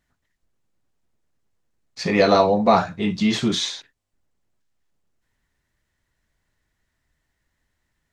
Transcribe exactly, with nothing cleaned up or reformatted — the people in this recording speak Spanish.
Sería la bomba, el Jesus.